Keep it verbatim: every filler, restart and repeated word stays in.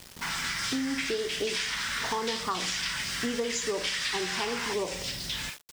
E J eight corner house, even slope and tank road.